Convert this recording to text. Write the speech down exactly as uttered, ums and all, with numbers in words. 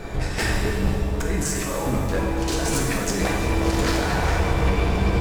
Drehen Sie sich mal um, denn das ist